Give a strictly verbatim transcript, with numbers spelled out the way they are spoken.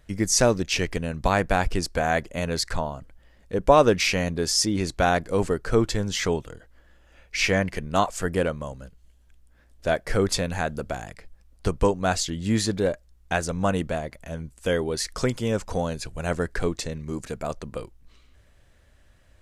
he could sell the chicken and buy back his bag and his con. It bothered Shan to see his bag over Khotin's shoulder. Shan could not forget a moment that Khotin had the bag. The boatmaster used it as a money bag, and there was clinking of coins whenever Khotin moved about the boat.